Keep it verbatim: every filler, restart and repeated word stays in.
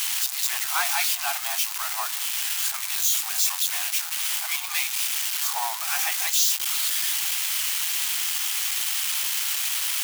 Cassandra, I, I cannot imagine Bret Hart coming in as Swiss or Spanish. Or, I mean, you may call him, but I, I, I just...